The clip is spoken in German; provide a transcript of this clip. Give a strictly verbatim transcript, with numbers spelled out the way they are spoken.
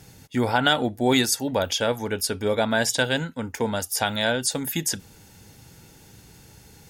Johanna Oboje-Srubatscher wurde zur Bürgermeisterin und Thomas Zangerl zum Vize